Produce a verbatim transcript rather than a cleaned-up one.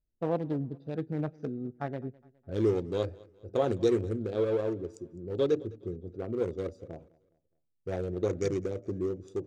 أنت برضه بتشاركني نفس الحاجة دي. حلو والله. طبعا الجري مهم قوي قوي قوي، بس الموضوع ده كنت كنت بعمله وانا صغير الصراحه. يعني موضوع الجري ده كل يوم الصبح